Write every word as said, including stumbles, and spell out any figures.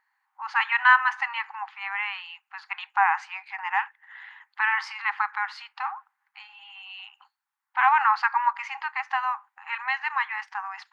O sea, yo nada más tenía como fiebre y pues gripa así en general, pero él sí le fue peorcito y... Pero bueno, o sea, como que siento que he estado, el mes de mayo he estado